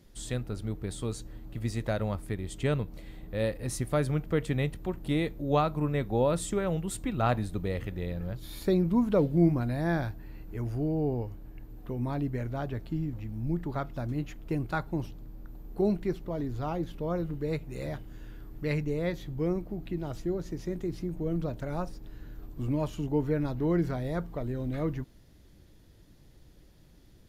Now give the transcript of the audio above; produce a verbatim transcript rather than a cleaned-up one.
duzentas mil pessoas que visitaram a feira este ano, é, se faz muito pertinente porque o agronegócio é um dos pilares do B R D E, não é? Sem dúvida alguma, né? Eu vou tomar a liberdade aqui de muito rapidamente tentar contextualizar a história do B R D E. O B R D E é esse banco que nasceu há sessenta e cinco anos atrás. Os nossos governadores à época, Leonel de